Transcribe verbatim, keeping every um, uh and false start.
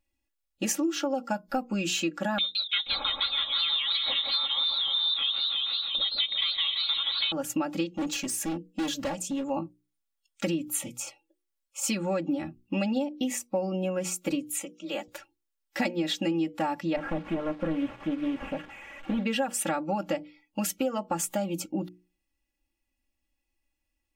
и слушала, как капающий краб смотреть на часы и ждать его. Тридцать. Сегодня мне исполнилось тридцать лет. Конечно, не так я хотела провести вечер. Прибежав с работы, успела поставить утро